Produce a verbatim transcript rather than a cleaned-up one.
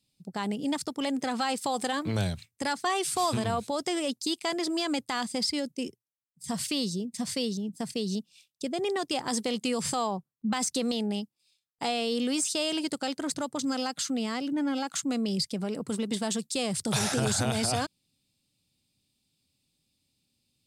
που κάνει. Είναι αυτό που λένε τραβάει φόδρα. Ναι. Τραβάει φόδρα, οπότε εκεί κάνεις μια μετάθεση ότι θα φύγει, θα φύγει, θα φύγει. Και δεν είναι ότι ας βελτιωθώ, μπας και μείνει. Ε, η Λουίς Χέι έλεγε ότι ο καλύτερος τρόπος να αλλάξουν οι άλλοι είναι να αλλάξουμε εμείς. Και όπως βλέπεις, βάζω και αυτοβελτίωση μέσα.